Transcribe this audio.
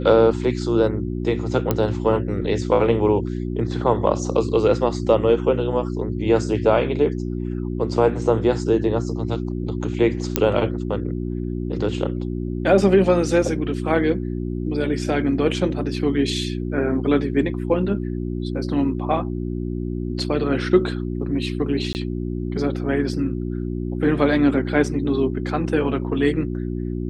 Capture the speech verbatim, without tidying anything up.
äh, pflegst du denn den Kontakt mit deinen Freunden, jetzt vor allen Dingen, wo du in Zypern warst? Also, also erstmal hast du da neue Freunde gemacht und wie hast du dich da eingelebt? Und zweitens dann, wie hast du den ganzen Kontakt noch gepflegt zu deinen alten Freunden in Deutschland? Ja, das ist auf jeden Fall eine sehr, sehr gute Frage. Ich muss ehrlich sagen, in Deutschland hatte ich wirklich äh, relativ wenig Freunde. Das heißt nur ein paar, zwei, drei Stück, wo ich mich wirklich gesagt habe, hey, das ist ein auf jeden Fall engerer Kreis, nicht nur so Bekannte oder Kollegen.